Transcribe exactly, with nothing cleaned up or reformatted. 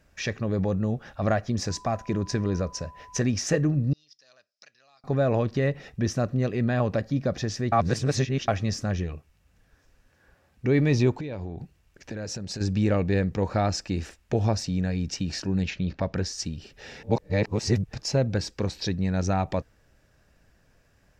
Všechno vybodnu a vrátím se zpátky do civilizace. Celých sedm dní v téhle prdelákové lhotě by snad měl i mého tatíka přesvědčit a vážně snažil. Dojmy z Jokujahu, které jsem se sbíral během procházky v pohasínajících slunečních paprscích, se bezprostředně na západ.